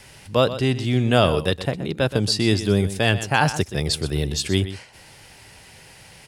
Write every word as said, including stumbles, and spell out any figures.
But did you know that Technip F M C is doing fantastic things for the industry